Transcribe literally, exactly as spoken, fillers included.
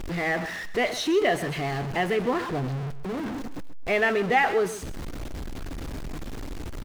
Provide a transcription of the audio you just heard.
have that she doesn't have as a black woman. And I mean, that was